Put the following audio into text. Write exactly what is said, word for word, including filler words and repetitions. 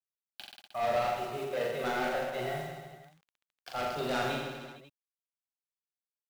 और आप इसे कैसे बना सकते हैं आप तो जानिए।